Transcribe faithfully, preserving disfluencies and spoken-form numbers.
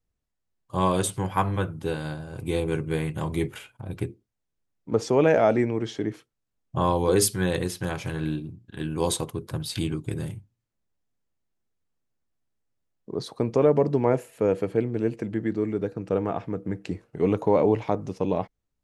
اه اسمه محمد آه، جابر باين او جبر حاجه كده. بس هو لايق عليه نور الشريف. اه هو اسم اسم عشان ال... الوسط والتمثيل وكده يعني. بس وكان طالع برضو معاه في في فيلم ليلة البيبي دول ده، كان طالع مع احمد مكي، بيقول لك هو اول حد طلع